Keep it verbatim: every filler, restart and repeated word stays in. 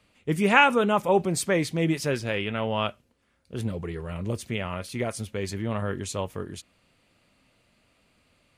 If you have enough open space, maybe it says, hey, you know what? There's nobody around. Let's be honest. You got some space. If you want to hurt yourself, hurt yourself.